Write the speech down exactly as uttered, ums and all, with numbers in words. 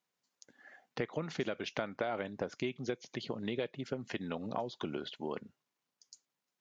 Der Grundfehler bestand darin, dass gegensätzliche und negative Empfindungen ausgelöst wurden.